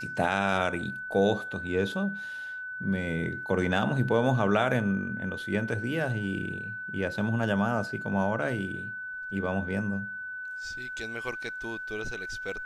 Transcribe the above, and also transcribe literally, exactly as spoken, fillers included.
quitar y costos y eso, me coordinamos y podemos hablar en, en los siguientes días y, y hacemos una llamada así como ahora y, y vamos viendo. Sí, ¿quién mejor que tú? Tú eres el experto